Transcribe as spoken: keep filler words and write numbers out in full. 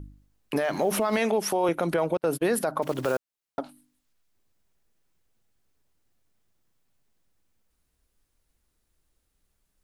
né? O Flamengo foi campeão quantas vezes da Copa do Brasil?